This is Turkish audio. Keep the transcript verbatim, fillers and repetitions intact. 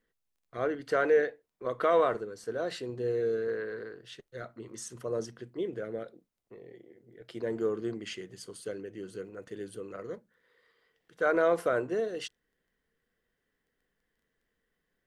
Abi bir tane vaka vardı mesela. Şimdi e, şey yapmayayım, isim falan zikretmeyeyim de ama e, yakinen gördüğüm bir şeydi sosyal medya üzerinden, televizyonlardan. Bir tane hanımefendi